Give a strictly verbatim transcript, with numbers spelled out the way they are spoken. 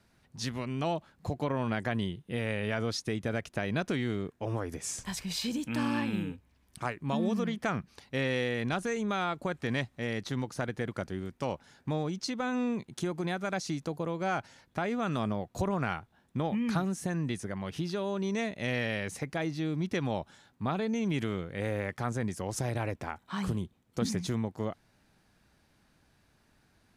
自分の心の中に、えー、宿していただきたいなという思いです。確かに知りたい。はい、まあ、オードリー・タン、えー、なぜ今こうやってね、えー、注目されているかというと、もう一番記憶に新しいところが台湾のあのコロナの感染率がもう非常にね、えー、世界中見ても稀に見る、えー、感染率を抑えられた国として注目